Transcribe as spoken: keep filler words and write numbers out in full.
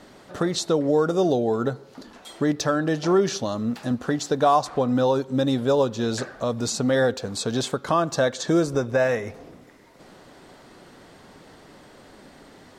preach the word of the Lord, return to Jerusalem, and preach the gospel in many villages of the Samaritans. So just for context, who is the they?